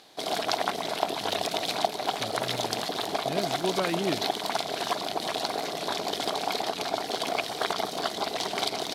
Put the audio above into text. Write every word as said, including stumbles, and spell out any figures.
Yeah, what about you?